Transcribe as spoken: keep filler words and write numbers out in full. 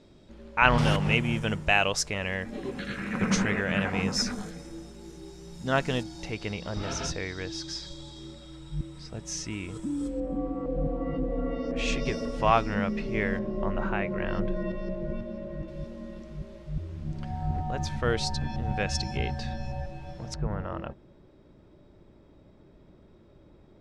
I don't know, maybe even a battle scanner would trigger enemies. Not gonna take any unnecessary risks. So let's see. I should get Wagner up here on the high ground. Let's first investigate what's going on up